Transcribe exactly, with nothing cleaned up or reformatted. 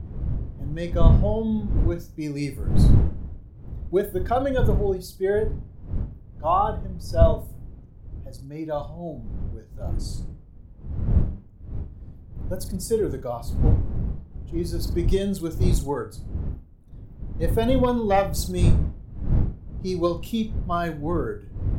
and make a home with believers. With the coming of the Holy Spirit, God himself has made a home with us. Let's consider the gospel. Jesus begins with these words, "If anyone loves me, he will keep my word,